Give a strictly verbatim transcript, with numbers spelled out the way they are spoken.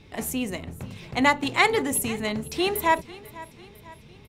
a season. And at the end of the season, teams have